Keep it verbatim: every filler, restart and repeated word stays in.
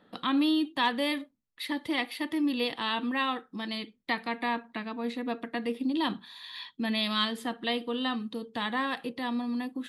আমি তাদের সাথে একসাথে মিলে আমরা মানে টাকাটা টাকা পয়সার ব্যাপারটা দেখে নিলাম, মানে মাল সাপ্লাই করলাম, তো তারা এটা আমার মনে হয় খুব